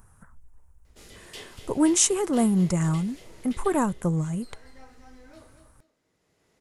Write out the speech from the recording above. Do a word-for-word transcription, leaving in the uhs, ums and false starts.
But when she had lain down and put out the light,